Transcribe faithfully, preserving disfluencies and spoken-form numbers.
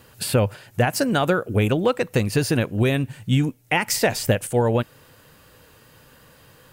So that's another way to look at things, isn't it? When you access that four oh one